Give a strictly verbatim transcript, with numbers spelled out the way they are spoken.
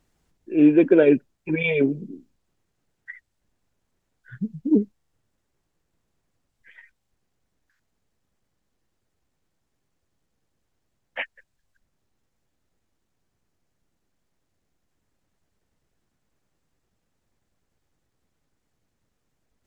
dice que la ice cream.